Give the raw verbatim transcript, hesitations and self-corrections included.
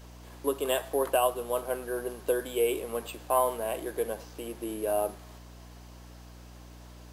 looking at four thousand one hundred thirty-eight, and once you found that, you're going to see the uh,